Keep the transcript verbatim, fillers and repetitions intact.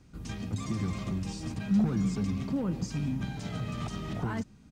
Кольцами. Кольцами. Кольцами.